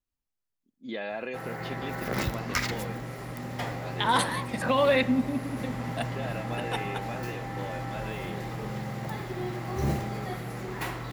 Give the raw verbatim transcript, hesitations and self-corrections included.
Y agarre otro chicle y se pone más de joven. Más de Ah, joven. es joven. Claro, más de, más de joven, más de